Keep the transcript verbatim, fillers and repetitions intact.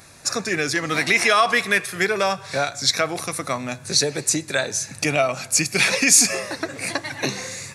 Es kommt rein, es ist immer noch der gleiche Abend, nicht verwirren lassen. Ja. Es ist keine Woche vergangen. Das ist eben Zeitreise. Genau, Zeitreise.